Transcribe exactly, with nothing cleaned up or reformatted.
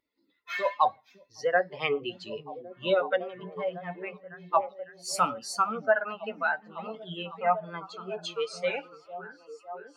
तो अब जरा ध्यान दीजिए, ये अपन ने लिखा है यहाँ पे अब सम सम करने के बाद में ये क्या होना चाहिए, छह से